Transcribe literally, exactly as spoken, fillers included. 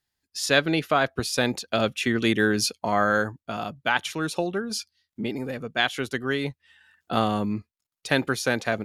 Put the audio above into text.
seventy-five percent of cheerleaders are uh, bachelor's holders, meaning they have a bachelor's degree. Um, ten percent have